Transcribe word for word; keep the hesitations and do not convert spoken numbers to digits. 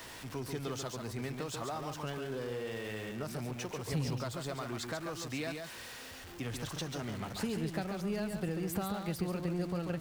Produciendo los acontecimientos. Hablábamos con él eh, no hace mucho, conocíamos sí. su caso, se llama Luis Carlos Díaz y nos está escuchando también Marta. Sí, Luis Carlos Díaz, periodista que estuvo retenido por el